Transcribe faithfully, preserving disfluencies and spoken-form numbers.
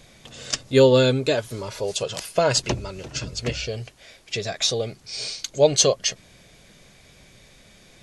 You'll um, get from my full touch off five-speed manual transmission, which is excellent. One touch.